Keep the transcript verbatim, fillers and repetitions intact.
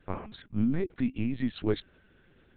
Make the easy switch